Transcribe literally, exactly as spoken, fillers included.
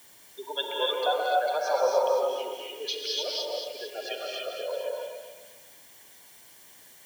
Dokumentuetan errazago lortu duzu zure sexua zure nazionalitatea hori.